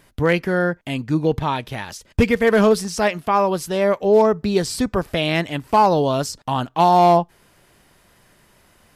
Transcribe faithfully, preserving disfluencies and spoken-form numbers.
Breaker, and Google Podcasts. Pick your favorite hosting site and follow us there, or be a super fan and follow us on all